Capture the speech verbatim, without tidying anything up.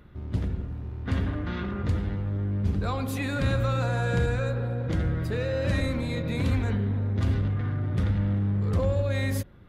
Don't you ever tame your demon, but always